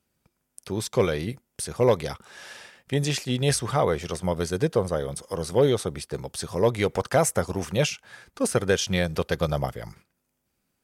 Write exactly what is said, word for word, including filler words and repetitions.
Tu z kolei psychologia. Więc jeśli nie słuchałeś rozmowy z Edytą Zając o rozwoju osobistym, o psychologii, o podcastach również, to serdecznie do tego namawiam.